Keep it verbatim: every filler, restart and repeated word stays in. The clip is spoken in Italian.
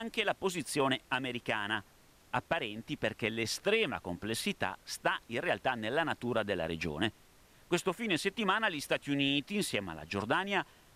anche la posizione americana, apparenti perché l'estrema complessità sta in realtà nella natura della regione. Questo fine settimana gli Stati Uniti, insieme alla Giordania,